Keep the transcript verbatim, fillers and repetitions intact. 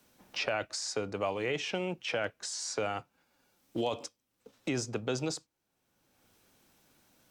checks uh, the valuation, checks uh, what is the business